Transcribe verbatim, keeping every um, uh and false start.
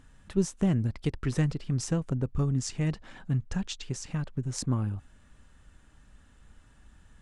It was then that Kit presented himself at the pony's head and touched his hat with a smile.